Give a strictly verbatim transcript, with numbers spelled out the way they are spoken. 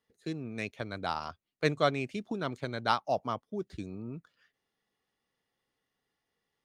ขึ้นในแคนาดาเป็นกรณีที่ผู้นำแคนาดาออกมาพูดถึง